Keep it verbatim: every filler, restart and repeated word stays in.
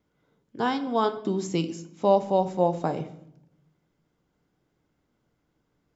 nine one two six four four four five